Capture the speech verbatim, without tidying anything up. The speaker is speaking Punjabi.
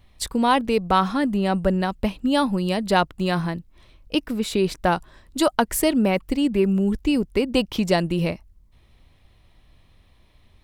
ਰਾਜਕੁਮਾਰ ਦੇ ਬਾਹਾਂ ਦੀਆਂ ਬੰਨ੍ਹਾਂ ਪਹਿਨੀਆਂ ਹੋਈਆਂ ਜਾਪਦੀਆਂ ਹਨ, ਇੱਕ ਵਿਸ਼ੇਸ਼ਤਾ ਜੋ ਅਕਸਰ ਮੈਤ੍ਰੇਅ ਦੇ ਮੂਰਤੀ ਉੱਤੇ ਦੇਖੀ ਜਾਂਦੀ ਹੈ।